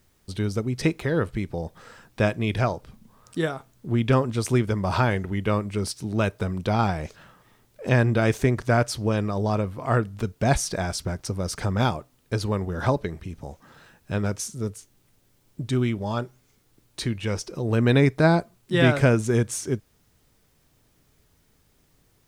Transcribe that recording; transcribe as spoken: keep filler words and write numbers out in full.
do is that we take care of people that need help. Yeah. We don't just leave them behind. We don't just let them die. And I think that's when a lot of our, the best aspects of us come out, is when we're helping people. And that's, that's, do we want to just eliminate that? Yeah. Because it's, it,